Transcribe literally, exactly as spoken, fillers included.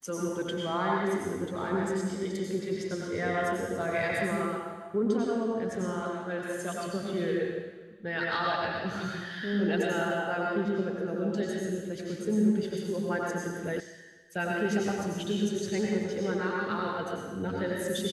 zum Ritualmäßig, ritualmäßig die Richtung geht wirklich, glaube ich, eher was, wo ich sage, erstmal runterkommen, erstmal, weil das ist ja auch super viel, naja, Arbeit einfach. Und erstmal sagen, okay, ich komme jetzt mal runter, ich setze mir vielleicht kurz hin, wirklich, was du auch meinst, vielleicht sagen, okay, ich habe auch so ein bestimmtes Getränk, was ich immer nach, also nach der letzten Schicht